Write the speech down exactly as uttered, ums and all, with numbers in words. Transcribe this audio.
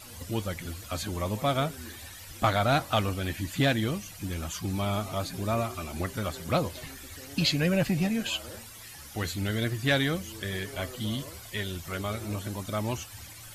cuota que el asegurado paga, pagará a los beneficiarios de la suma asegurada a la muerte del asegurado. ¿Y si no hay beneficiarios? Pues si no hay beneficiarios, eh, aquí el problema nos encontramos